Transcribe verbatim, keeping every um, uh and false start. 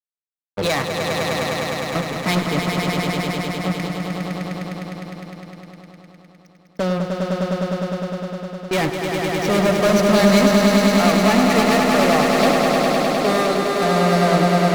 Yeah. Okay, thank you. So, yeah. So the first one is uh, one trigger per object. So, uh,